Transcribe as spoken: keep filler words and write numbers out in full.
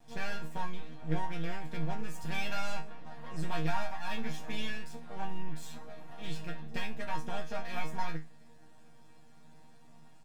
vom Jogi Löw, dem Bundestrainer, ist über Jahre eingespielt und ich denke, dass Deutschland erstmal